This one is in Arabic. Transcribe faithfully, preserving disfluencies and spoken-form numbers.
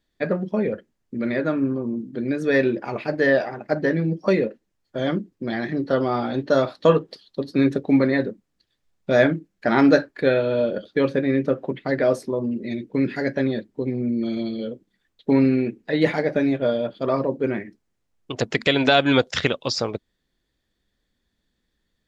ادم مخير. البني ادم بالنسبه ل- على حد على حد يعني مخير. فاهم يعني انت ما انت اخترت اخترت ان انت تكون بني ادم. فاهم كان عندك آه، اختيار تاني ان انت تكون حاجه اصلا، يعني تكون حاجه تانية، تكون آه، تكون اي حاجه تانية خلقها ربنا يعني. انت بتتكلم ده قبل ما تتخلق اصلا.